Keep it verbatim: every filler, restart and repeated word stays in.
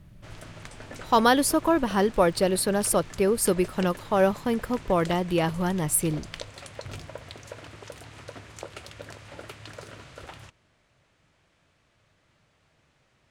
সমালোচকৰ ভাল পৰ্যালোচনা স্বত্বেও ছবিখনক সৰহসংখ্যক পৰ্দা দিয়া হোৱা নাছিল।